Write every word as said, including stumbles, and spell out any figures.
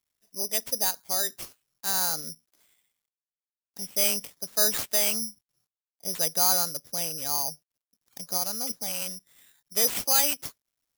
we'll get to that part. Um, I think the first thing is I got on the plane, y'all. I got on the plane. This flight